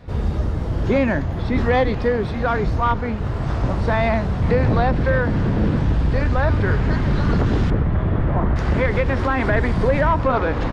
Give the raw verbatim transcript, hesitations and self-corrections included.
Jenner, she's ready too. She's already sloppy. You know what I'm saying? Dude left her. Dude left her. Here, get in this lane, baby. Bleed off of it.